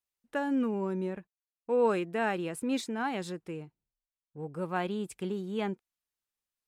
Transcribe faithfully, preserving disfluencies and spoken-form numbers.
«Это номер. Ой, Дарья, смешная же ты. Уговорить клиент